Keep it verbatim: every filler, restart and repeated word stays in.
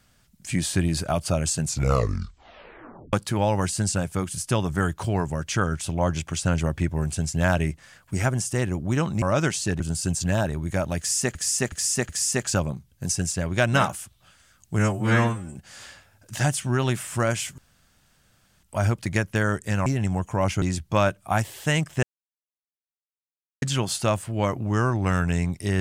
few cities outside of Cincinnati. But to all of our Cincinnati folks, it's still the very core of our church. The largest percentage of our people are in Cincinnati. We haven't stated it. We don't need our other cities in Cincinnati. We got like six, six, six, six of them in Cincinnati. We got enough. We don't. We don't. That's really fresh. I hope to get there in our, need any more crossroads, but I think that digital stuff. What we're learning is.